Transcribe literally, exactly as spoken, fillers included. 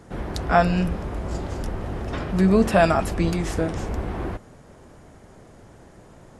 And we will turn out to be useless.